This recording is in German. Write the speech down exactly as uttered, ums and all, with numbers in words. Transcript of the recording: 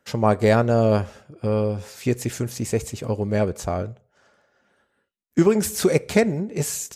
schon mal gerne äh, vierzig, fünfzig, sechzig Euro mehr bezahlen. Übrigens zu erkennen ist